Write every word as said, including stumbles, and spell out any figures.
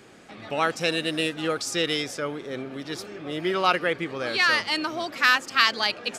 Bartended in New York City, so we, and we just we meet a lot of great people there. Yeah, so. And the whole cast had like